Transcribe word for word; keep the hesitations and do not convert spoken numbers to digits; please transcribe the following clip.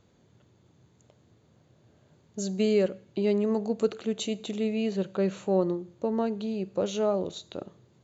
сбер я не могу подключить телевизор к айфону помоги пожалуйста